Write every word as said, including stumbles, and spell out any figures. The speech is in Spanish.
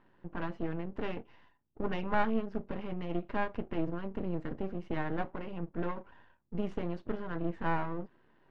comparación entre una imagen súper genérica que te hizo una inteligencia artificial a, por ejemplo, diseños personalizados